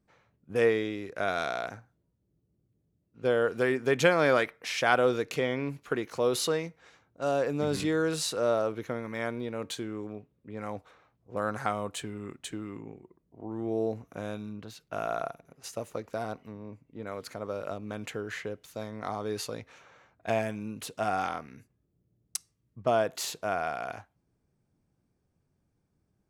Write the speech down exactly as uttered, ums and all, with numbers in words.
they uh, they're they they generally like shadow the king pretty closely uh, in those mm-hmm. years uh, of becoming a man. You know, to you know learn how to to rule and uh, stuff like that, and you know it's kind of a, a mentorship thing, obviously, and um, but uh,